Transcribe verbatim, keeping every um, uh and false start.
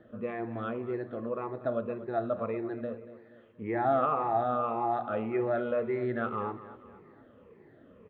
അധ്യായം മാഇദയിലെ തൊണ്ണൂറാമത്തെ വചനത്തിൽ അല്ലാഹ് പറയുന്നുണ്ട്, യാ അയ്യുഹല്ലദീന ആം